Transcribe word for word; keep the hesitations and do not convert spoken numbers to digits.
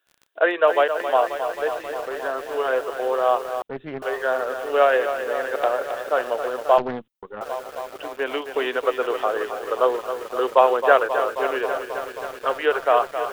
အဲ့ဒီနောက်ပိုင်းမှာလက်ရှိအမေရိကန်အစိုးရရဲ့သဘောထားလက်ရှိအမေရိကန်အစိုးရရဲ့နိုင်ငံကဆိုင်မှာဝင်ပါဝင်ဆိုတာသူကလူခွေနဲ့ပတ်သက်လို့ဟာတွေဘယ်လိုဘယ်လိုပါဝင်ကြလဲဆိုတာပြောလို့ရတယ်နောက်ပြီးတော့တခါ